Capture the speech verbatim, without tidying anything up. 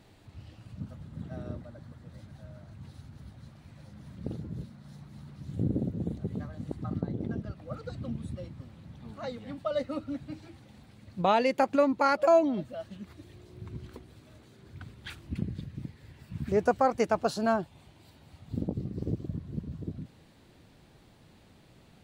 Uh, balag ko rin. Uh, sabi na ko yung starlight. Tinanggal ko. Ano to itong bus na ito? Hayop yung pala yun. Bali tatlong patong. Dito party tapos na.